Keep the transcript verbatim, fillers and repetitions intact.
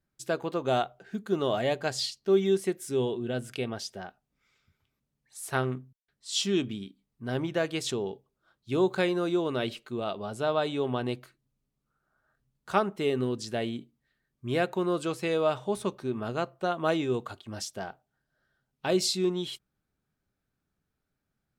したことが服のあやかしという説を裏付けました。さん. 愁美、涙化粧、妖怪のような衣服は災いを招く。漢帝の時代、都の女性は細く曲がった眉を描きました。哀愁に